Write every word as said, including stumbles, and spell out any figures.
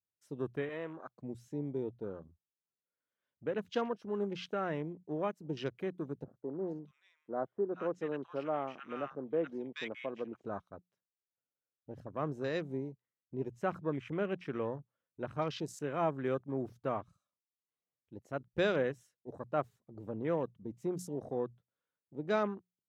סודותיהם הכמוסים ביותר. ב-אלף תשע מאות שמונים ושתיים הוא רץ בז'קט ובתחתונים להציל את ראש הממשלה מנחם בגין שנפל במקלחת. רחבעם זאבי נרצח במשמרת שלו לאחר שסירב להיות מאובטח. לצד פרס הוא חטף עגבניות, ביצים סרוחות וגם